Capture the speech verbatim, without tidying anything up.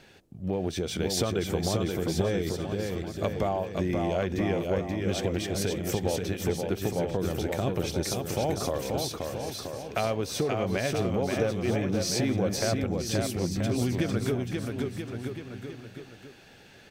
what was yesterday, what was Sunday yesterday, for Monday, Sunday for Monday, for today, about, about the about idea of what idea Michigan, Michigan State football, State football, the football program's accomplished this fall, Carlos. I was sort of imagining what would that mean to see what's happened. We've given a good, we've given a good, given a good, given a good.